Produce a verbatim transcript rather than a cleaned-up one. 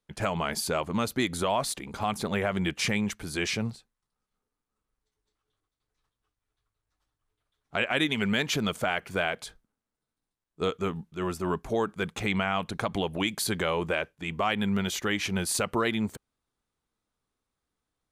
I tell myself, it must be exhausting, constantly having to change positions. I, I didn't even mention the fact that the, the there was the report that came out a couple of weeks ago that the Biden administration is separating